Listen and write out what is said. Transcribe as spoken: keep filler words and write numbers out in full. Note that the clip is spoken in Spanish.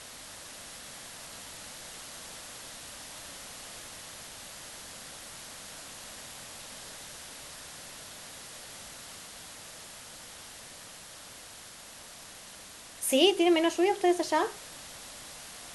Sí, ¿tienen menos lluvia ustedes allá?